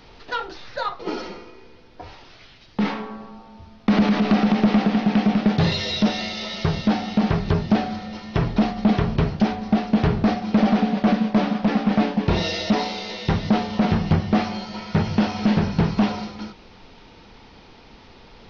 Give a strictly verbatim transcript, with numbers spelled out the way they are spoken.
Thumbs up!